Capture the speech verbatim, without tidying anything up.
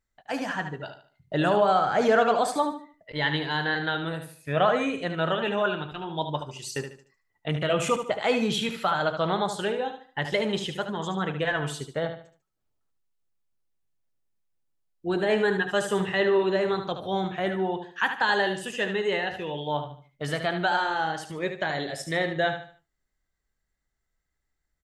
اي حد بقى، اللي هو اي راجل اصلا. يعني انا انا في رايي ان الراجل هو اللي مكانه المطبخ مش الست. انت لو شفت اي شيف على قناه مصريه هتلاقي ان الشيفات معظمها رجاله مش ستات. ودايما نفسهم حلو ودايما طبخهم حلو، حتى على السوشيال ميديا يا اخي والله. اذا كان بقى اسمه ايه بتاع الاسنان ده.